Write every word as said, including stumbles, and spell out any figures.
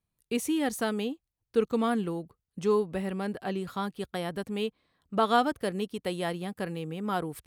اسی عرصہ میں ترکمان لوگ جو بہرمند علی خاں کی قیادت میں بغاوت کرنے کی تیاریاں کرنے میں معروف تھے ۔